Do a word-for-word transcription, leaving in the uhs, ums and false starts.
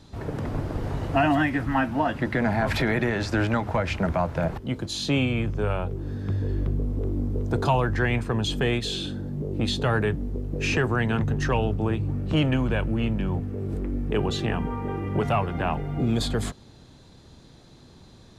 I don't think it's my blood. You're gonna have to. It is. There's no question about that. You could see the, the color drain from his face. He started shivering uncontrollably. He knew that we knew it was him, without a doubt. Mister